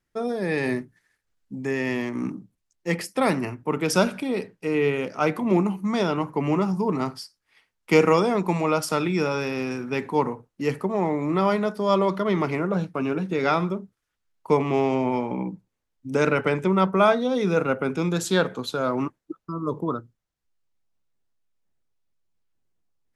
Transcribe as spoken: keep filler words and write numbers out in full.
de, de mm, extraña, porque sabes que eh, hay como unos médanos, como unas dunas que rodean como la salida de, de Coro. Y es como una vaina toda loca, me imagino a los españoles llegando como de repente una playa y de repente un desierto, o sea, una, una locura.